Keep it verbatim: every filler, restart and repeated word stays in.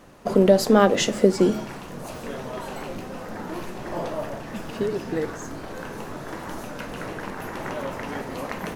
Und das Magische für sie. Viel Flex.